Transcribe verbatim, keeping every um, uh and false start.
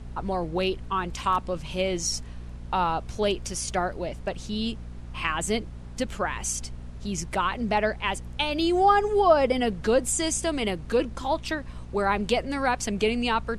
more weight on top of his uh, plate to start with. But he hasn't depressed. He's gotten better, as anyone would in a good system, in a good culture, where I'm getting the reps, I'm getting the opportunity.